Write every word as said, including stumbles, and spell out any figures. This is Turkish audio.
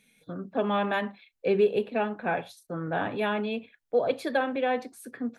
tamamen e, bir ekran karşısında. Yani bu açıdan birazcık sıkıntılı